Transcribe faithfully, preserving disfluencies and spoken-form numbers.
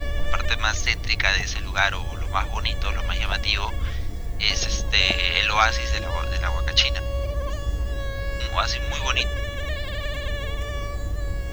la parte más céntrica de ese lugar, o lo más bonito, lo más llamativo, es este el oasis de la, de la Huacachina. Un oasis muy bonito.